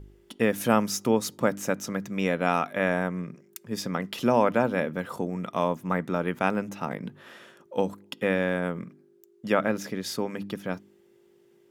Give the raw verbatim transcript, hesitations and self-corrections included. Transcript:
eh, framstås på ett sätt som ett mera, eh, hur säger man, klarare version av My Bloody Valentine. Och eh, jag älskar det så mycket för att